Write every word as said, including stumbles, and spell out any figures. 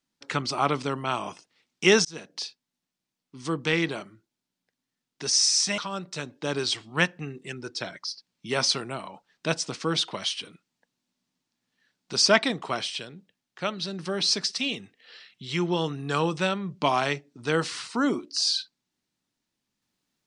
comes out of their mouth? Is it verbatim the same content that is written in the text? Yes or no? That's the first question. The second question comes in verse sixteen. You will know them by their fruits.